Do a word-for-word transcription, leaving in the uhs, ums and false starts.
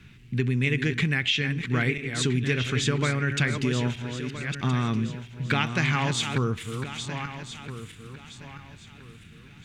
That we made a good connection, right? So we did a for sale by owner type deal. Um, got the house for